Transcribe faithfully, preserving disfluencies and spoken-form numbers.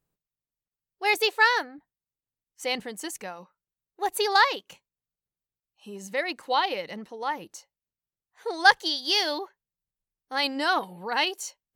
Where's he from? San Francisco. What's he like? He's very quiet and polite. Lucky you. I know, right?